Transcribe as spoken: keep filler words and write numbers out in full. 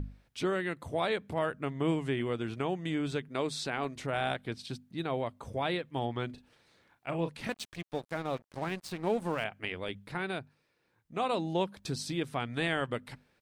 during a quiet part in a movie where there's no music, no soundtrack, it's just, you know, a quiet moment, I will catch people kind of glancing over at me, like kind of not a look to see if I'm there, but